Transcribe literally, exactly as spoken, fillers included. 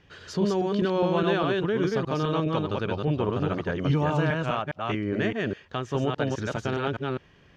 そんな沖縄はね、あの取れる魚なんかも例えば本土の方が見たら色鮮やかっていうね感想を持ったりする魚なんか